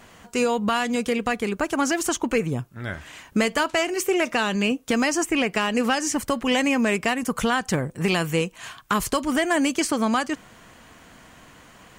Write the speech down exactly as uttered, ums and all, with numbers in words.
μπάνιο κλπ. Και, και μαζεύεις τα σκουπίδια. Ναι. Μετά παίρνεις τη λεκάνη και μέσα στη λεκάνη βάζεις αυτό που λένε οι Αμερικάνοι το clutter. Δηλαδή αυτό που δεν ανήκει στο δωμάτιο.